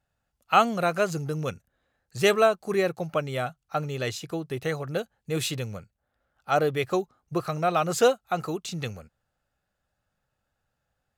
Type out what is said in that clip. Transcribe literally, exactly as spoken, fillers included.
आं रागा जोंदोंमोन जेब्ला कुरियार कम्पानिया आंनि लाइसिखौ दैथायहरनो नेवसिदोंमोन आरो बेखौ बोखांना लानोसो आंखौ थिनदोंमोन!